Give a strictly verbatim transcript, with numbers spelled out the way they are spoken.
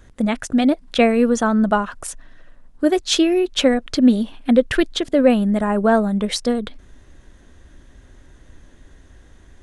The next minute Jerry was on the box, with a cheery chirrup to me and a twitch of the rein that I well understood.